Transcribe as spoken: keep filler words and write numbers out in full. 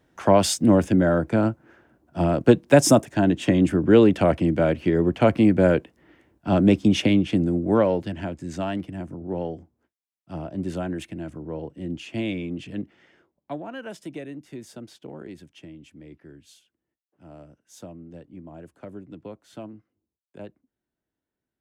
across North America. Uh, but that's not the kind of change we're really talking about here. We're talking about uh, making change in the world and how design can have a role uh, and designers can have a role in change. And I wanted us to get into some stories of change makers, uh, some that you might have covered in the book, some that